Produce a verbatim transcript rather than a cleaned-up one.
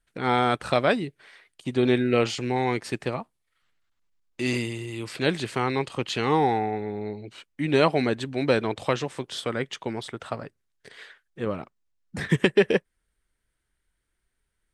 un travail qui donnait le logement, et cetera. Et au final, j'ai fait un entretien en une heure. On m'a dit, bon, ben, dans trois jours, faut que tu sois là et que tu commences le travail. Et voilà.